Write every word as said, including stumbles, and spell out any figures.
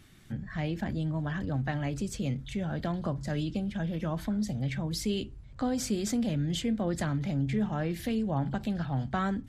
喺發現奧密克戎病例之前，珠海當局就已經採取咗封城嘅措施。該市星期五宣布暫停珠海飛往北京嘅航班，